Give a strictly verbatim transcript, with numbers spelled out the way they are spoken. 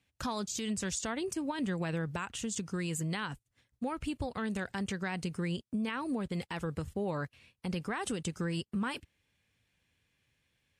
College students are starting to wonder whether a bachelor's degree is enough. More people earn their undergrad degree now more than ever before, and a graduate degree might